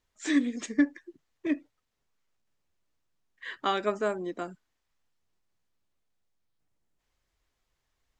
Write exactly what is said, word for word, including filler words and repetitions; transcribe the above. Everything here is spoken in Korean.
스미드. 아, 감사합니다.